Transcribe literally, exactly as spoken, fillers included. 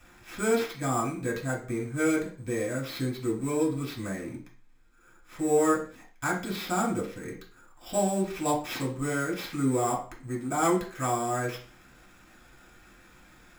first gun that had been heard there since the world was made. For at the sound of it, whole flocks of birds flew up with loud cries,